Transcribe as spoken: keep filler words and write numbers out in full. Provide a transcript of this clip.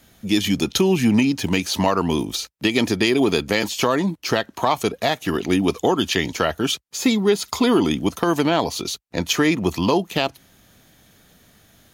gives you the tools you need to make smarter moves. Dig into data with advanced charting, track profit accurately with order chain trackers, see risk clearly with curve analysis, and trade with low-capped